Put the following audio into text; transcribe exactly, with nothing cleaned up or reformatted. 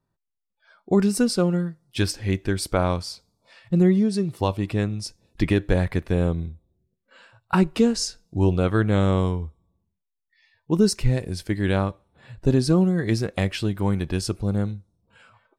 Or does this owner just hate their spouse, and they're using Fluffykins to get back at them? I guess we'll never know. Well, this cat has figured out that his owner isn't actually going to discipline him,